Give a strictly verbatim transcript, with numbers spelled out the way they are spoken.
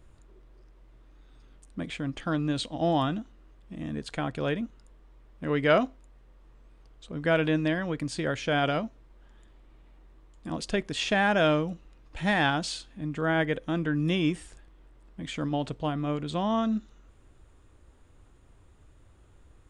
Make sure and turn this on, and it's calculating. There we go. So we've got it in there, and we can see our shadow. Now let's take the shadow pass and drag it underneath. Make sure multiply mode is on.